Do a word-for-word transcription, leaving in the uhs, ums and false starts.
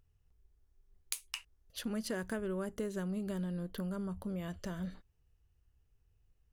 kimwe kya kabiri waatezamu igana nootunga makumi ataano.